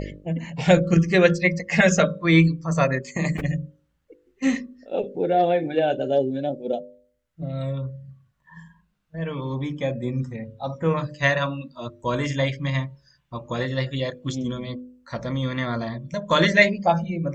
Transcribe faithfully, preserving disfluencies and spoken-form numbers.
खुद के बचने के चक्कर में सबको एक फंसा देते हैं। और पूरा भाई मजा आता था उसमें ना पूरा। हाँ, यार वो भी क्या दिन थे। अब तो खैर हम कॉलेज लाइफ में हैं। अब कॉलेज लाइफ यार कुछ दिनों हम्म। में खत्म ही होने वाला है। मतलब कॉलेज लाइफ भी काफी